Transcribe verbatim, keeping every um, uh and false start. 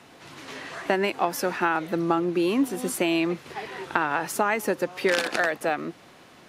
Then they also have the mung beans. It's the same uh, size, so it's a pure, or it's um,